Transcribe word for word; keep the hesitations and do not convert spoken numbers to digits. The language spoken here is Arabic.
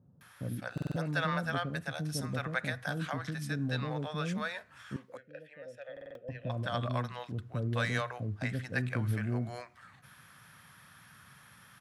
فال فأنت لمّا تلعب بتلاتة سنتر باكات هتحاول تسد الموضوع ده شوية، ويبقى في مثلًا يغطي على أرنولد وتطيّره، هيفيدك أوي في الهجوم.